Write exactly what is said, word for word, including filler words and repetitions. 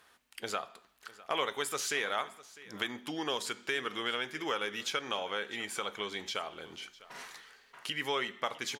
Esatto. Allora, questa sera, ventuno settembre duemilaventidue alle diciannove, inizia la Closing Challenge. Chi di voi parteciperà